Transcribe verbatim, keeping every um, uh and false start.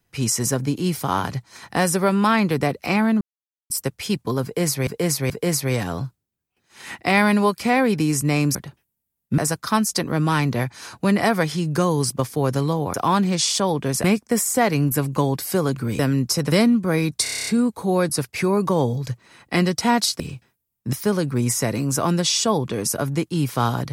pieces of the ephod, as a reminder that Aaron represents the people of Israel, Israel, Israel. Aaron will carry these names as a constant reminder whenever he goes before the Lord. On his shoulders, make the settings of gold filigree them to the, then braid two cords of pure gold and attach the, the filigree settings on the shoulders of the ephod.